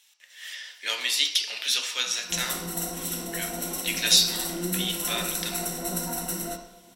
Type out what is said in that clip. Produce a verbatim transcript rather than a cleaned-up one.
Leurs musiques ont plusieurs fois atteint le haut des classements aux Pays-Bas notamment.